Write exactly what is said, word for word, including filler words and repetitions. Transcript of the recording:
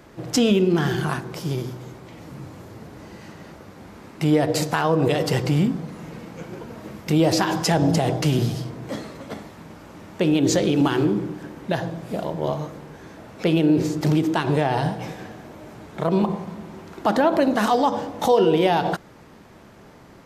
Cina lagi. Dia setahun nggak jadi, dia sak jam jadi. Pengen seiman, dah ya Allah. Pengen demi tangga, remek. Padahal perintah Allah, qul ya